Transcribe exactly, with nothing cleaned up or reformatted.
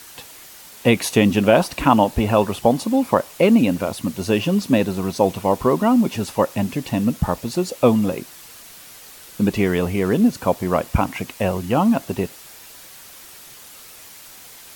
Exchange Invest cannot be held responsible for any investment decisions made as a result of our programme, which is for entertainment purposes only. The material herein is copyright Patrick L. Young at the date